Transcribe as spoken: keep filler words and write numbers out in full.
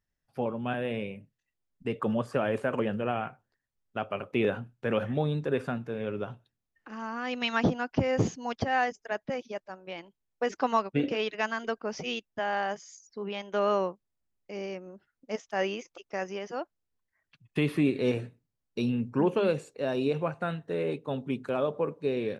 forma de, de cómo se va desarrollando la, la partida. Pero es muy interesante, de verdad. Ah, y me imagino que es mucha estrategia también. Pues como Sí, que ir ganando cositas, subiendo em, estadísticas y eso. sí, sí. Es- e incluso es, ahí es bastante complicado porque